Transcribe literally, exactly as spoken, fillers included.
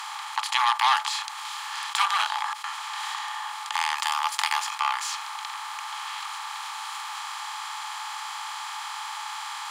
Let's do our parts. So good. And uh, let's take out some bars.